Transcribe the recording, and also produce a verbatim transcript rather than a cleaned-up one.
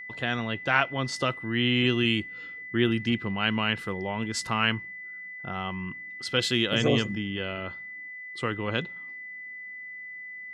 Volcano Lake. That one stuck really, really deep in my mind for the longest time. Um, especially That's any awesome. of the... Uh... Sorry, go ahead.